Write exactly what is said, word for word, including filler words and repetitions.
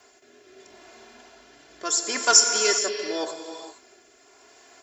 поспи поспи это плохо